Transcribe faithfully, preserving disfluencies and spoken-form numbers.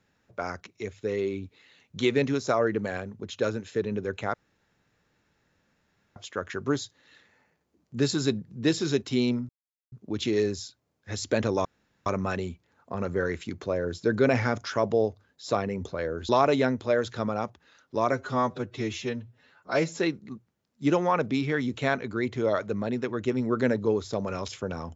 back if they give into a salary demand, which doesn't fit into their cap structure. Bruce, this is a this is a team which is has spent a lot, lot of money on a very few players. They're going to have trouble signing players. A lot of young players coming up, a lot of competition. I say, you don't want to be here. You can't agree to our, the money that we're giving. We're going to go with someone else for now.